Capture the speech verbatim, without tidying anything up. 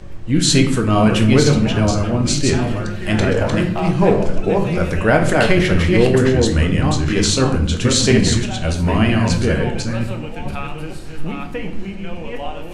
You seek for knowledge and wisdom which no other once did, and therefore behold that the gratification of your wishes may not be a serpent to sting you, as mine has been. We think we know a lot of